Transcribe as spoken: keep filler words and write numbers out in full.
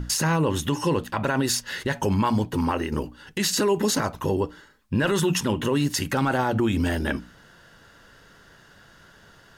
Stálo vzduchu loď Abramis jako mamut malinu. I s celou posádkou, nerozlučnou trojicí kamarádů jménem